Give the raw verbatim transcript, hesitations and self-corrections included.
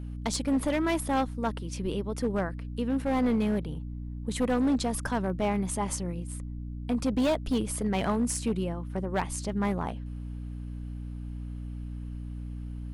I should consider myself lucky to be able to work, even for an annuity, which would only just cover bare necessaries, and to be at peace in my own studio for the rest of my life.